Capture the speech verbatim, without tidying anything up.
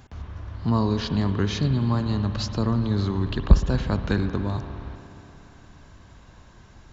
малыш не обращай внимания на посторонние звуки поставь отель два